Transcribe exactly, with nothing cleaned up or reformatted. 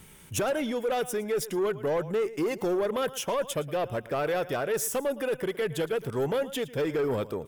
જ્યારે યુવરાજ સિંહે સ્ટુઅર્ટ બ્રોડને એક ઓવરમાં છ છગ્ગા ફટકાર્યા ત્યારે સમગ્ર ક્રિકેટ જગત રોમાંચિત થઈ ગયું હતું.